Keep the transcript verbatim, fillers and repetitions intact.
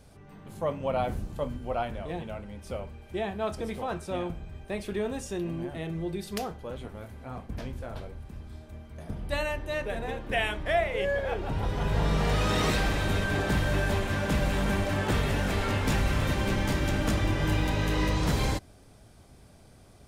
from what I've from what I know. Yeah. You know what I mean? So yeah, no, it's gonna be cool. fun. So yeah. thanks for doing this, and yeah. and we'll do some more. Pleasure, man. Oh, anytime, buddy. Da, da, da, da, da, damn, hey!